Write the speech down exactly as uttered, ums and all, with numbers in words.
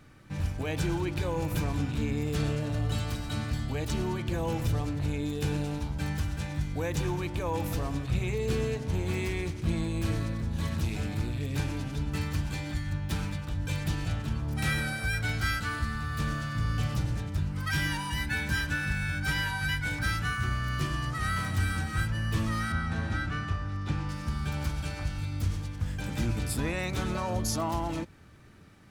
Where do we go from here? Where do we go from here? Where do we go from here? here, here, here. If you could sing an old song